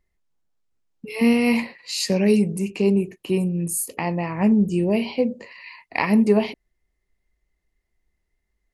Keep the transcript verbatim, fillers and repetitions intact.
ياه، الشرايط دي كانت كنز. انا عندي واحد عندي واحد